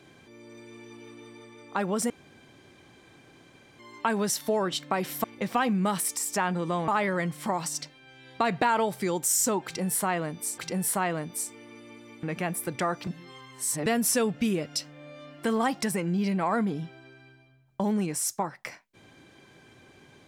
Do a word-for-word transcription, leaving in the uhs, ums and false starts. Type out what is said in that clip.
I wasn't... I was forged by f- if I must stand alone, fire and frost, by battlefields soaked in silence, in silence, and against the darkness. Then so be it. The light doesn't need an army, only a spark.